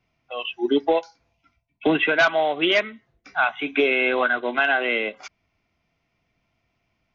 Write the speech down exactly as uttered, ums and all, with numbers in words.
su grupo, funcionamos bien, así que bueno, con ganas de